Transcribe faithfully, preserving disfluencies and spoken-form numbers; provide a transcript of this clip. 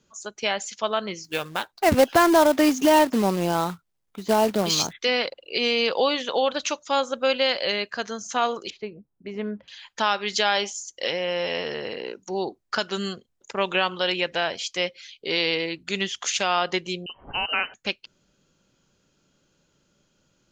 Aslında T L C falan izliyorum ben. Evet ben de arada izlerdim onu ya. Güzeldi onlar. İşte e, o yüzden orada çok fazla böyle e, kadınsal işte bizim tabiri caiz e, bu kadın programları ya da işte e, günüz kuşağı dediğim pek